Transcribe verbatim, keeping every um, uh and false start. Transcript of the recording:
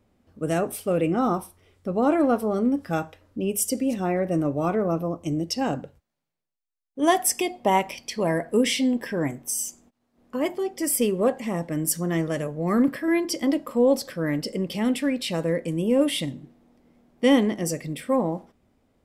Without floating off, the water level in the cup needs to be higher than the water level in the tub. Let's get back to our ocean currents. I'd like to see what happens when I let a warm current and a cold current encounter each other in the ocean. Then, as a control,